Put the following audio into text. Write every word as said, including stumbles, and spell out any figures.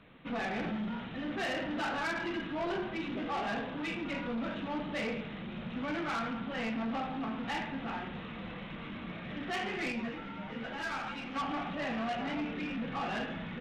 aquarium, and the first is that they're actually the smallest species of otter, so we can give them much more space to run around, play and have lots and lots of exercise. The second reason is that they're actually not nocturnal like many species of otters,